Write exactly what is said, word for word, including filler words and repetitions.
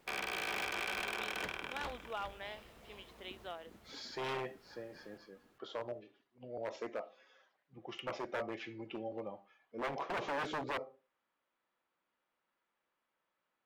Não é usual, né? Filme de três horas. Sim, sim, sim, sim. O pessoal não, não aceita, não costuma aceitar bem filme muito longo, não. Eu lembro quando eu falei sobre